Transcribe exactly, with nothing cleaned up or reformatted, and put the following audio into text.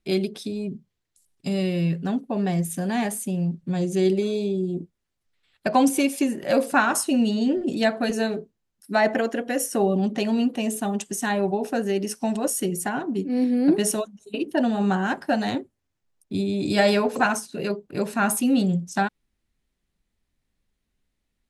Ele que é, não começa, né? Assim, mas ele é como se fiz- eu faço em mim e a coisa vai para outra pessoa. Não tem uma intenção, tipo assim, ah, eu vou fazer isso com você, sabe? A Uhum. pessoa deita numa maca, né? E, e aí eu faço, eu, eu faço em mim, sabe?